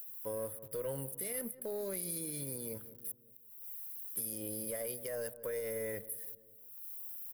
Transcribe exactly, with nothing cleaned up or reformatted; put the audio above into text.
duró un tiempo y y ahí ya después